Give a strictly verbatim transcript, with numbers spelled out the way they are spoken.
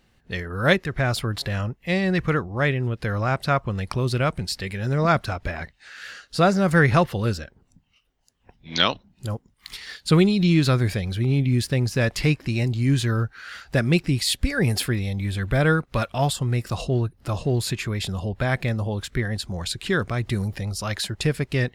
They write their passwords down, and they put it right in with their laptop when they close it up and stick it in their laptop bag. So that's not very helpful, is it? No. Nope. So we need to use other things. We need to use things that take the end user, that make the experience for the end user better, but also make the whole the whole situation, the whole back end, the whole experience more secure by doing things like certificate